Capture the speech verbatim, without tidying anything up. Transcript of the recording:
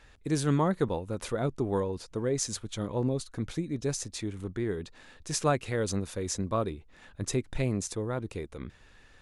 It is remarkable that throughout the world, the races which are almost completely destitute of a beard dislike hairs on the face and body, and take pains to eradicate them.